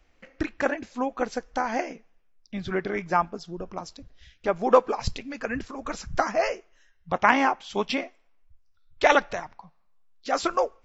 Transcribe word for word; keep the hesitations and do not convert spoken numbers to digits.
Electric current flow कर सकता है। इंसुलेटर एग्जांपल्स वुड और प्लास्टिक। क्या वुड और प्लास्टिक में करंट फ्लो कर सकता है? बताएं, आप सोचें, क्या लगता है आपको? यस और नो?